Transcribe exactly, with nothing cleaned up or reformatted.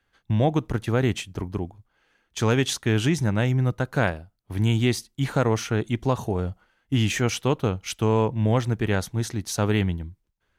могут противоречить друг другу. Человеческая жизнь, она именно такая. В ней есть и хорошее, и плохое, и еще что-то, что можно переосмыслить со временем.